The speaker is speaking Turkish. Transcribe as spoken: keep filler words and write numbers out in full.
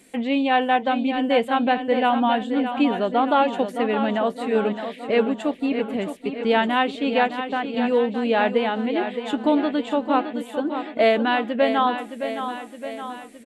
tercihin yerlerden birindeysen belki de lahmacunu pizzadan daha çok severim. Hani atıyorum. E, bu çok iyi bir tespitti. Yani her şey gerçekten iyi olduğu yerde yenmeli. Şu konuda da çok haklısın. E, merdiven altı